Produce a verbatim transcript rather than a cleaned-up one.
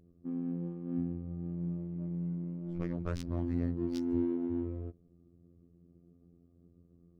Soyons bassement réalistes.